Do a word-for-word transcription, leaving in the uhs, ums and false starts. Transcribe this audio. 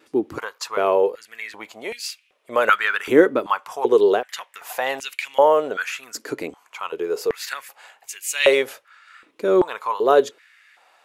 We'll put it to our as many as we can use. You might not be able to hear it, but my poor little laptop, the fans have come on, the machine's cooking, trying to do this sort of stuff. It's at save. Go, I'm going to call it large.